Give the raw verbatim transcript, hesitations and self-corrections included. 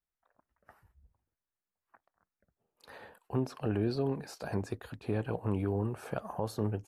Unsere Lösung ist ein Sekretär der Union für Außen-